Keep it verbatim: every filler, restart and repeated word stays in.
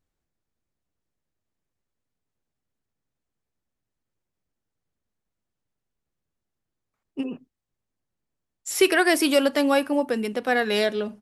Mm, sí, creo que sí, yo lo tengo ahí como pendiente para leerlo.